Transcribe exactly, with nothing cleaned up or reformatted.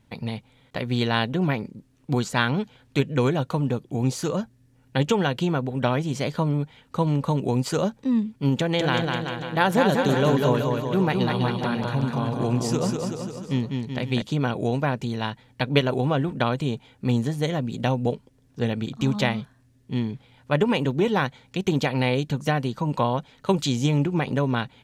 này. Tại vì là Đức Mạnh buổi sáng tuyệt đối là không được uống sữa. Nói chung là khi mà bụng đói thì sẽ không không không uống sữa. Ừ. Ừ, cho nên là, là, là đã rất là từ lâu rồi, rồi Đức Mạnh là hoàn toàn không có uống sữa. Ừ, ừ, tại vì khi mà uống vào thì là, đặc biệt là uống vào lúc đói thì mình rất dễ là bị đau bụng, rồi là bị tiêu chảy. Ừ. Và Đức Mạnh được biết là cái tình trạng này thực ra thì không có không chỉ riêng Đức Mạnh đâu, mà